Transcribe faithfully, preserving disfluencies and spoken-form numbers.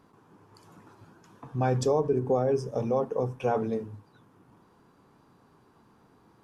My job requires a lot of traveling.